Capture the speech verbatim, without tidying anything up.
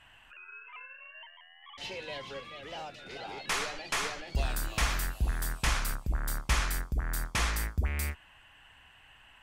Kill every blood clot. Hear me? Hear me? Bad man.